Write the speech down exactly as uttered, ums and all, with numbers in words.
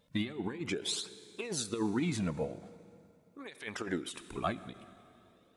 The outrageous is the reasonable, if introduced politely.